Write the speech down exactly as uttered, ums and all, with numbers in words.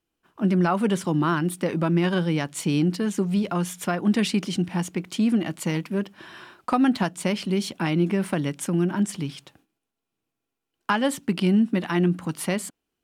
Und im Laufe des Romans, der über mehrere Jahrzehnte sowie aus zwei unterschiedlichen Perspektiven erzählt wird, kommen tatsächlich einige Verletzungen ans Licht. Alles beginnt mit einem Prozess